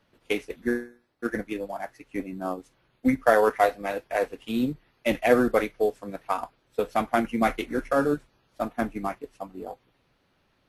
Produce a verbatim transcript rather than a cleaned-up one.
the case that you're, you're going to be the one executing those. We prioritize them as, as a team, and everybody pulls from the top. So sometimes you might get your charters, sometimes you might get somebody else's.